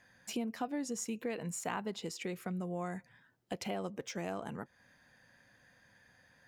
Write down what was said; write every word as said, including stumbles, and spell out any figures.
He uncovers a secret and savage history from the war, a tale of betrayal and re-